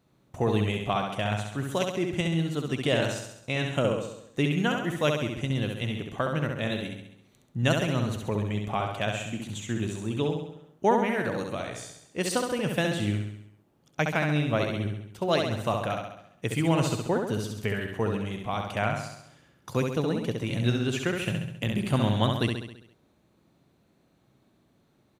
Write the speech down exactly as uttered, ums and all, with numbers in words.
Poorly Made podcasts reflect the opinions of the guest and host. They do not reflect the opinion of any department or entity. Nothing on this Poorly Made podcast should be construed as legal or marital advice. If something offends you, I kindly invite you to lighten the fuck up. If you want to support this very Poorly Made podcast, click the link at the end of the description and become a monthly...